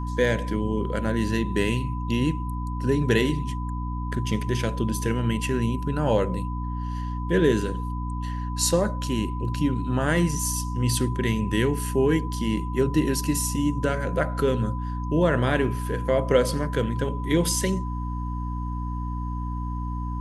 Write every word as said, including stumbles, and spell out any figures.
Perto, eu analisei bem e lembrei de que eu tinha que deixar tudo extremamente limpo e na ordem. Beleza. Só que o que mais me surpreendeu foi que eu, de, eu esqueci da, da cama. O armário ficava próximo à cama. Então eu sentei